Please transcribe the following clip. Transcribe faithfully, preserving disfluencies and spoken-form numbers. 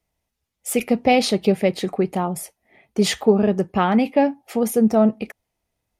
Secapescha ch'jeu fetschel quitaus, discurrer da panica fuss denton excessiv.